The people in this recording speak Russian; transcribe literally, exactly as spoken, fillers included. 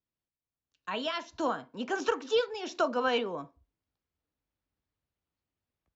А я что, неконструктивные что говорю?